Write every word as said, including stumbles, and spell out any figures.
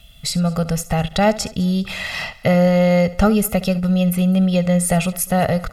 musimy go dostarczać i to jest tak jakby między innymi jeden z zarzutów,